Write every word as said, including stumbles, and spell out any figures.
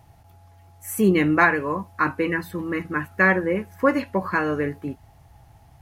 Sin embargo, apenas un mes más tarde fue despojado del título.